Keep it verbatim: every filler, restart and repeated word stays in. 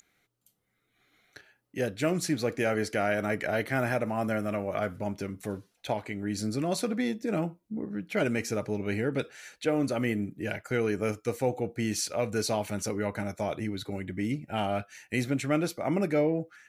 Yeah, Jones seems like the obvious guy, and I I kind of had him on there, and then I, I bumped him for talking reasons, and also to be, you know, we're trying to mix it up a little bit here. But Jones, I mean, yeah, clearly the the focal piece of this offense that we all kind of thought he was going to be, uh, and he's been tremendous. But I'm going to go